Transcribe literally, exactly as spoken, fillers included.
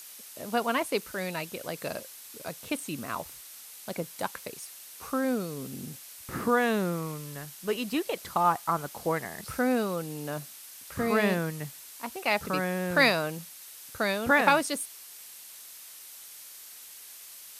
But when I say prune, I get like a, a kissy mouth, like a duck face. Prune. Prune. But you do get taught on the corners. Prune. Prune. Prune. I think I have prune. to do prune. Prune. Prune. If I was just